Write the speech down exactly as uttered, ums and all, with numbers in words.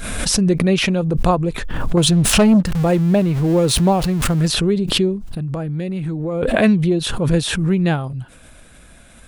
This indignation of the public was inflamed by many who were smarting from his ridicule and by many who were envious of his renown.